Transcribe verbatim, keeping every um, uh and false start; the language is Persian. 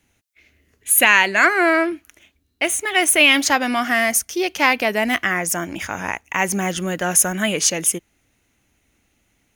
سلام. اسم قصه امشب ما هست کی یک کرگدن ارزان می‌خواهد از مجموعه داستان‌های شلسی.